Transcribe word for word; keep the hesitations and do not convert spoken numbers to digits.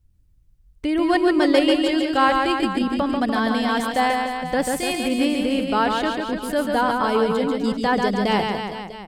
तिरुवन्नमलई च कार्तिक दीपम मनाने आस्तै दस्सें दिनें दे बार्शक उत्सव दा आयोजन कीता जंदा ऐ।